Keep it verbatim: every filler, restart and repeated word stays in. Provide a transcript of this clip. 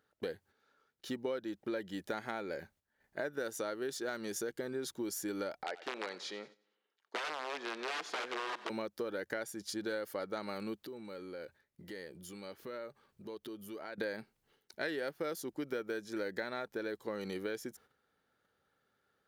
kpe. Keyboard kple guitar hã le. Ede Salvation Army Secondary School si le Akiwenchi. Dometɔ ɖeka si tsi ɖe Fadama nuto me le Ge Dume ƒe gbɔtodu aɖe. Eye eƒe sukudede dzi le Ghana Telecom University.